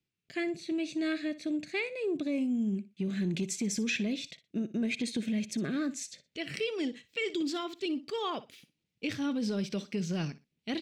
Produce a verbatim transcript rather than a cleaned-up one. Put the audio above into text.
Kannst du mich nachher zum Training bringen? Johann, geht's dir so schlecht? M- möchtest du vielleicht zum Arzt? Der Himmel fällt uns auf den Kopf. Ich habe es euch doch gesagt. Er